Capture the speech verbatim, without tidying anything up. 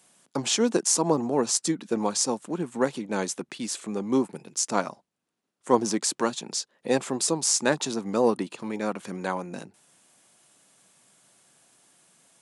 I'm sure that someone more astute than myself would have recognized the piece from the movement and style, from his expressions, and from some snatches of melody coming out of him now and then.